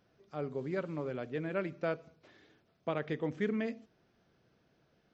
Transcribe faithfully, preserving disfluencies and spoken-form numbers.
al Gobierno de la Generalitat para que confirme